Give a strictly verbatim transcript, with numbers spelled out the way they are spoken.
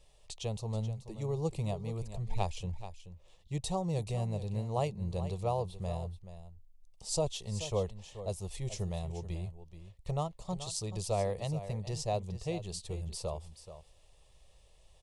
gentlemen, that you are looking at me with compassion. You tell me again that an enlightened and developed man, such, in short, as the future man will be, cannot consciously desire anything disadvantageous to himself.